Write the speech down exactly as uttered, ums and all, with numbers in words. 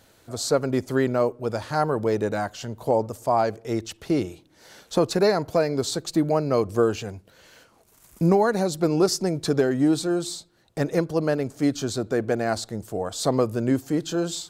A seventy-three note with a hammer-weighted action called the five H P. So today I'm playing the sixty-one note version. Nord has been listening to their users and implementing features that they've been asking for. Some of the new features